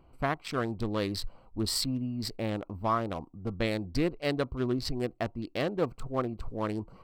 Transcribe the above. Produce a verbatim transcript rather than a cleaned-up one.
manufacturing delays with C Ds and vinyl. The band did end up releasing it at the end of twenty twenty,